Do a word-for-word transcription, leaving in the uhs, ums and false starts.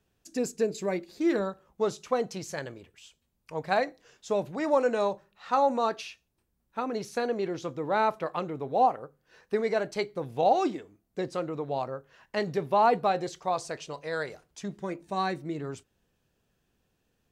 distance right here was twenty centimeters, okay? So if we want to know how much, how many centimeters of the raft are under the water, then we got to take the volume that's under the water and divide by this cross-sectional area, two point five meters.